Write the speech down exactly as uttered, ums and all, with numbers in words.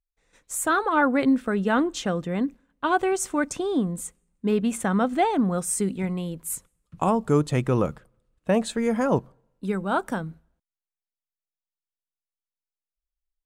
Some are written for young children, others for teens. Maybe some of them will suit your needs. I'll go take a look. Thanks for your help. You're welcome.